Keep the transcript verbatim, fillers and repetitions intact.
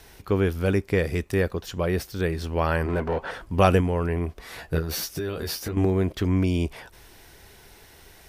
veliké hity, jako třeba Yesterday's Wine nebo Bloody Morning, Still, Still Moving to Me.